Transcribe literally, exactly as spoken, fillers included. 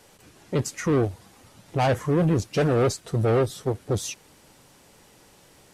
It's true, life really is generous to those who pursue